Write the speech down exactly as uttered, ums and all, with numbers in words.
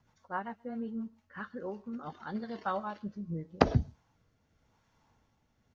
Quaderförmigen Kachelofen auch andere Bauarten sind möglich.